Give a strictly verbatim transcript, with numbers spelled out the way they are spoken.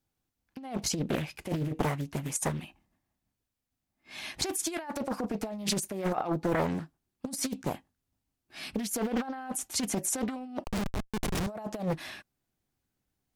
Ne příběh, který vyprávíte vy sami. Předstíráte pochopitelně, že jste jeho autorem. Musíte. Když se ve dvanáct třicet sedm hora ten